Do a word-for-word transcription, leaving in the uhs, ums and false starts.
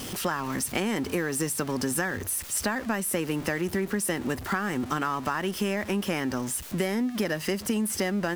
flowers, and irresistible desserts. Start by saving thirty-three percent with Prime on all body care and candles. Then get a fifteen stem bunch